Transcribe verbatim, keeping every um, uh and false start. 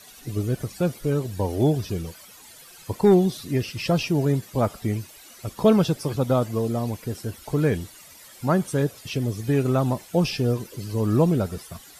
ובבית הספר ברור שלא. בקורס יש שישה שיעורים פרקטיים על כל מה שצריך לדעת בעולם הכסף, כולל מיינדסט שמסביר למה עושר זו לא מילה גסה.